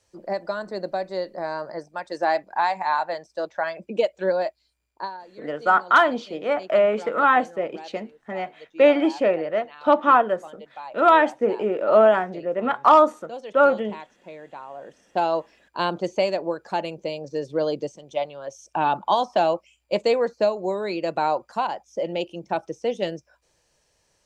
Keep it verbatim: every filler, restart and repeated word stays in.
have gone through the budget um, as much as I I have and still trying to get through it. Aynı şeyi e, işte üniversite için hani belli şeyleri toparlasın. Üniversite e, öğrencilerimi alsın. Dördüncü. So um, to say that we're cutting things is really disingenuous. Um, also, if they were so worried about cuts and making tough decisions,